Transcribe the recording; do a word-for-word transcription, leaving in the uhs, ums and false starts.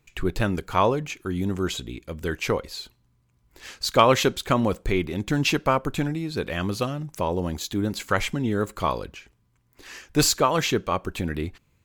to attend the college or university of their choice. Scholarships come with paid internship opportunities at Amazon following students' freshman year of college. This scholarship opportunity